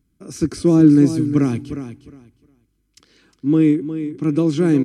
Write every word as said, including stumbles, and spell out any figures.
сексуальность в браке. Мы продолжаем